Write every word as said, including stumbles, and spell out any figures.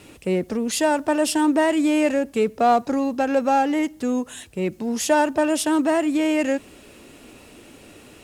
Che pouchard par la chambarrière, che pas prou par le val et tout, che pouchard par la chambarrière.